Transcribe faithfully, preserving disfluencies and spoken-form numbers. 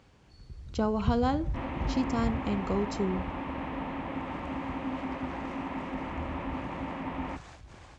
Jawaharlal, Chetan and Gouthu.